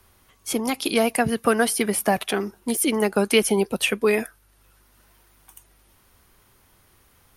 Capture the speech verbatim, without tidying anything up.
Ziemniaki i jajka w zupełności wystarczą, nic innego w diecie nie potrzebuję.